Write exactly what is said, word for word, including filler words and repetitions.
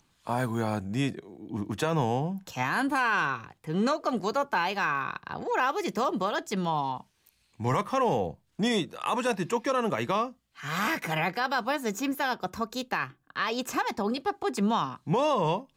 아이고야, 니 웃잖아. 괜찮다. 등록금 굳었다 아이가. 우리 아버지 돈 벌었지 뭐. 뭐라 카노? 니 아버지한테 쫓겨나는 거 아이가? 아, 그럴까봐 벌써 짐 싸갖고 토끼 있다. 아, 이참에 독립해보지 뭐. 뭐?